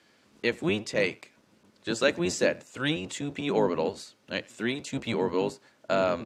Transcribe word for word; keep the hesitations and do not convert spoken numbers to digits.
if we take, just like we said, three two p orbitals, right? Three two p orbitals, um,